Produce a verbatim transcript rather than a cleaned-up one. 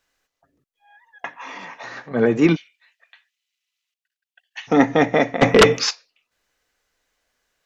مناديل.